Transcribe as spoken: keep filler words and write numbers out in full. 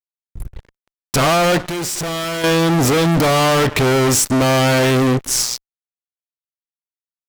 Darkest times and darkest nights,